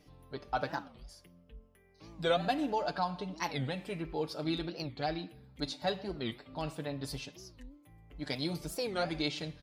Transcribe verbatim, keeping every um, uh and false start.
with other companies. There are many more accounting and inventory reports available in Tally which help you make confident decisions. You can use the same navigation